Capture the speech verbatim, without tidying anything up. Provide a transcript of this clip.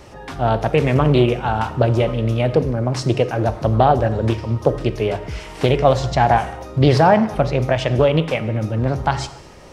Uh, tapi memang di uh, bagian ininya tuh memang sedikit agak tebal dan lebih empuk gitu ya. Jadi kalau secara desain, first impression gue ini kayak bener-bener tas